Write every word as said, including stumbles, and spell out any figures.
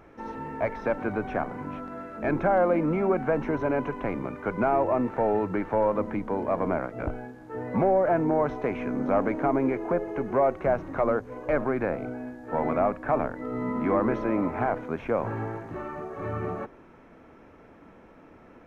accepted the challenge. Entirely new adventures and entertainment could now unfold before the people of America. More and more stations are becoming equipped to broadcast color every day, for without color, you are missing half the show.